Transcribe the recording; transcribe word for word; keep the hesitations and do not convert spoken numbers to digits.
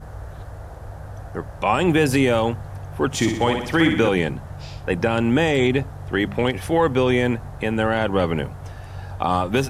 They're buying Vizio for two point three billion dollars. They done made three point four billion dollars in their ad revenue. Uh, this